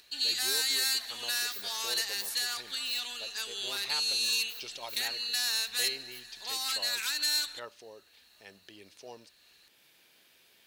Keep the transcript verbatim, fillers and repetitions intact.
they will be able to come up with an affordable monthly payment. But it won't happen just automatically. They need to take charge, prepare for it, and be informed.